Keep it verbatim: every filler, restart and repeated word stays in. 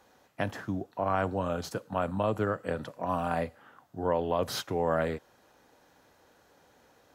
and who I was, that my mother and I were a love story.